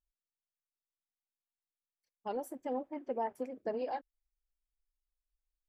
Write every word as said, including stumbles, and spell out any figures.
خلاص انت ممكن تبعتيلي الطريقة.